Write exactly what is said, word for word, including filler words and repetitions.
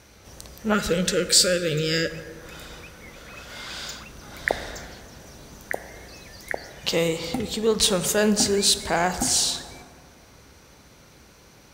Nothing too exciting yet. Okay, we can build some fences, paths.